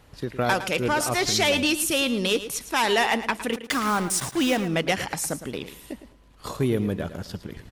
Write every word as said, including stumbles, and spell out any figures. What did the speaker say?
Okay, Pastor Shady sê net vir hulle in Afrikaans, goeiemiddag asseblief. Goeiemiddag asseblief.